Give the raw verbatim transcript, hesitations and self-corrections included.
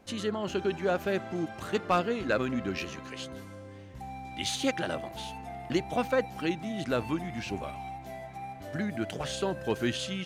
précisément ce que Dieu a fait pour préparer la venue de Jésus-Christ. Des siècles à l'avance, les prophètes prédisent la venue du Sauveur. Plus de trois cents prophéties